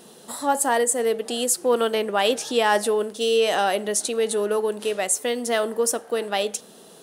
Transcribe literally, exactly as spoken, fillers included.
बहुत सारे सेलिब्रिटीज़ को उन्होंने इनवाइट किया, जो उनके इंडस्ट्री में जो लोग उनके बेस्ट फ्रेंड्स हैं उनको सबको इनवाइट